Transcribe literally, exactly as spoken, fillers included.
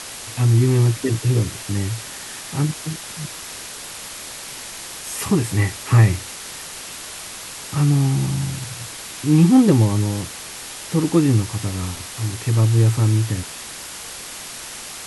あの、有名なテテロンですね。あのそうですね。はい。あの日本でもあの、トルコ人の方が、あの、ケバブ屋さんみたいな